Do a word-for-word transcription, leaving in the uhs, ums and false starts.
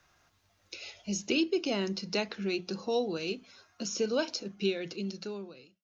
As they began to decorate the hallway, a silhouette appeared in the doorway.